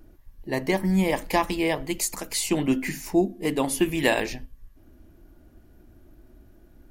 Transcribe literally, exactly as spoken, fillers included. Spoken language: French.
La dernière carrière d'extraction de tuffeau est dans ce village.